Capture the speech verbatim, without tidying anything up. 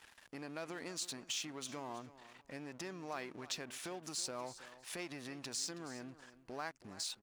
In another instant she was gone, and the dim light which had filled the cell faded into Cimmerian blackness.